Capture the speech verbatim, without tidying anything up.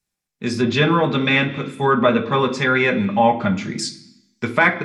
is the general demand put forward by the proletariat in all countries. The fact that